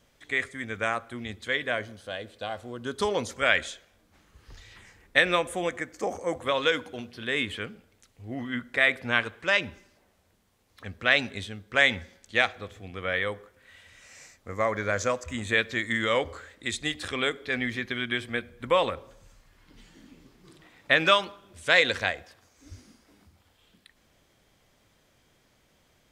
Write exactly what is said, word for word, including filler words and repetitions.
kreeg u inderdaad toen in tweeduizend vijf daarvoor de Tollensprijs. En dan vond ik het toch ook wel leuk om te lezen hoe u kijkt naar het plein. Een plein is een plein. Ja, dat vonden wij ook. We wouden daar Zatkin zetten, u ook. Is niet gelukt en nu zitten we dus met de ballen. En dan veiligheid.